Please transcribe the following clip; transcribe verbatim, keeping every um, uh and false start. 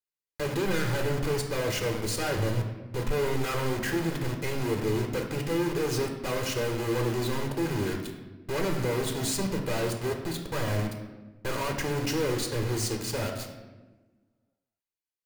At dinner, having placed Balashov beside him, Napoleon not only treated him amiably, but behaved as if Balashov were one of his own courtiers, one of those who sympathized with his plans and ought to rejoice at his success.